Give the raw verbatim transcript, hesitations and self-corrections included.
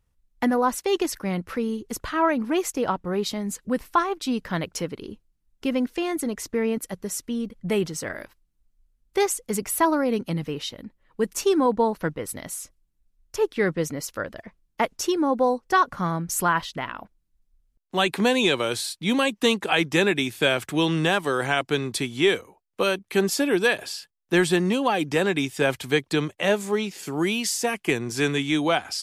And the Las Vegas Grand Prix is powering race day operations with five G connectivity, giving fans an experience at the speed they deserve. This is accelerating innovation with T-Mobile for Business. Take your business further at T Mobile dot com slash now. Like many of us, you might think identity theft will never happen to you. But consider this. There's a new identity theft victim every three seconds in the U S